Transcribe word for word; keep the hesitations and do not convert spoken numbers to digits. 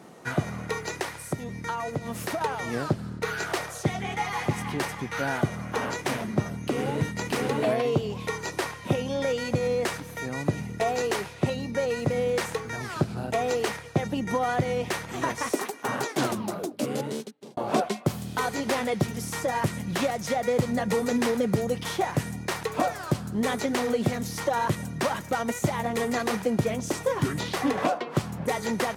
Yeah. It's good to be back. Hey, hey ladies. You feel me? Hey, hey babies. Hey, everybody. Yes. 어딜 가나 지루사 여자들은 날 보면 눈에 불이 켜. 낮은 only hamster 밤에 사랑을 나누던 gangster. 다짐